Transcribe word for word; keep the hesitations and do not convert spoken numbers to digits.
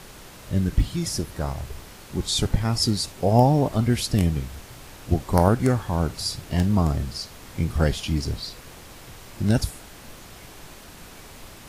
And the peace of God, which surpasses all understanding, will guard your hearts and minds in Christ Jesus. And that's